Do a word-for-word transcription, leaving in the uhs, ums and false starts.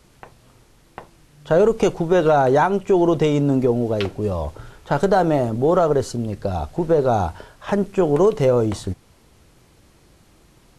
자, 이렇게 구배가 양쪽으로 돼 있는 경우가 있고요. 자, 그 다음에 뭐라 그랬습니까? 구배가 한쪽으로 되어 있을